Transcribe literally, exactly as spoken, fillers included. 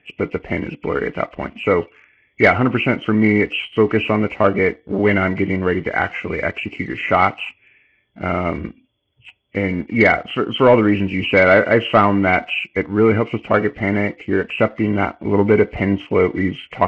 but the pen is blurry at that point. So yeah, one hundred percent for me, it's focus on the target when I'm getting ready to actually execute your shots. Um, and yeah, for, for all the reasons you said, I, I found that it really helps with target panic. You're accepting that little bit of pen float we've talked